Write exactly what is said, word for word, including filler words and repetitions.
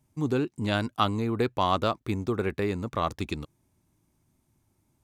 മുതൽ ഞാൻ അങ്ങയുടെ പാത പിന്തുടരട്ടെ എന്ന് പ്രാർത്ഥിക്കുന്നു.